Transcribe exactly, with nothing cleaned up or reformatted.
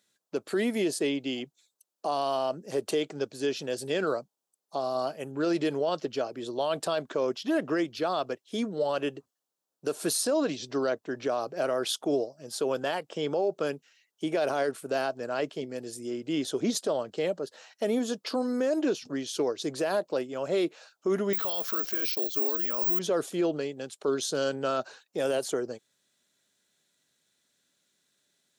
The previous A D um, had taken the position as an interim uh, and really didn't want the job. He was a longtime coach, did a great job, but he wanted the facilities director job at our school. And so when that came open, he got hired for that. And then I came in as the A D. So he's still on campus. And he was a tremendous resource. Exactly. You know, hey, who do we call for officials? Or, you know, who's our field maintenance person? Uh, you know, that sort of thing.